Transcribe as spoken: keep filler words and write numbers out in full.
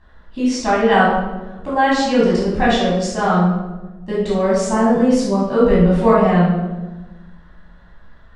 He started up. The latch yielded to the pressure of his thumb. The door silently swung open before him.